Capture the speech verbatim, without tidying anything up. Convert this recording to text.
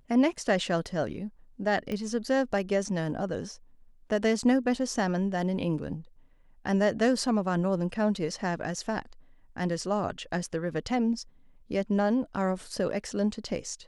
And next I shall tell you that it is observed by Gesner and others that there is no better salmon than in England, and that though some of our northern counties have as fat and as large as the river Thames, yet none are of so excellent a taste.